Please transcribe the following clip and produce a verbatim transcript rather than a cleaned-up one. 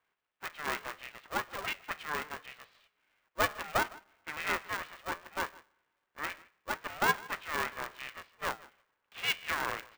What's your right now, Jesus? Work the week, what's your right now, Jesus? Work the month, the reason of service is work the month. Right? Work the month, what's your right now, Jesus? No. Keep your rights.